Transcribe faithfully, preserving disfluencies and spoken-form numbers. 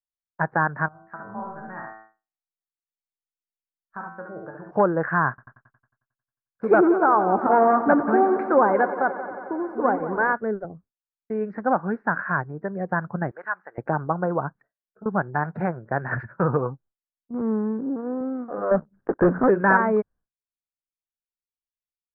อาจารย์ทั้งทั้งห้องนั้นน่ะทำจมูกกันทุกคนเลยค่ะคือแบบหล่อแบบพุ่งสวยแบบแบบพุ่งสวยมากเลยเหรอจริงฉันก็แบบเฮ้ยสาขานี้จะมีอาจารย์คนไหนไม่ทำศัลยกรรมบ้างไหมวะคือเหมือนนางแข่งกันนะเอออืมเออคือคือนาง